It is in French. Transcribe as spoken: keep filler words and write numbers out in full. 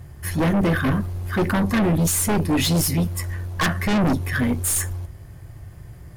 Fiandera fréquenta le lycée de jésuites à Königgrätz.